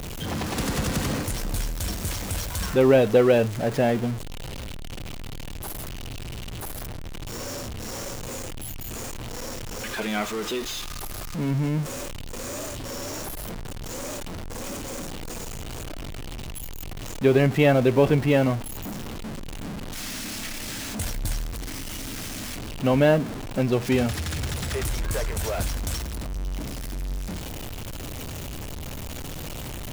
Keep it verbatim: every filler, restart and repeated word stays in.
They're red, they're red. I tagged them. They're cutting off rotates? Mm-hmm. Yo, they're in piano. They're both in piano. Nomad and Zofia. fifteen seconds left.